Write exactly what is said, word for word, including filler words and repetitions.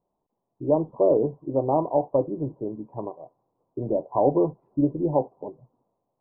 Jan Troell übernahm auch bei diesem Film die Kamera, in Der Taube spielte die Hauptrolle.